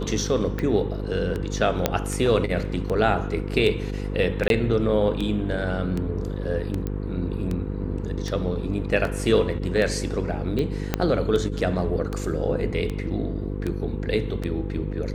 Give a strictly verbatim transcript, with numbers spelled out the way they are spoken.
ci sono più eh, diciamo, azioni articolate che eh, prendono in, um, in, in, diciamo, in interazione diversi programmi, allora quello si chiama workflow ed è più, più completo, più, più, più